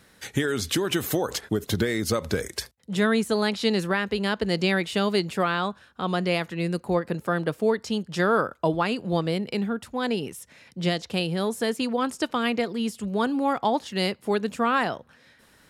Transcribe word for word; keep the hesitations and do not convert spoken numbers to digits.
Here's Georgia Fort with today's update. Jury selection is wrapping up in the Derek Chauvin trial. On Monday afternoon, the court confirmed a fourteenth juror, a white woman in her twenties. Judge Cahill says he wants to find at least one more alternate for the trial.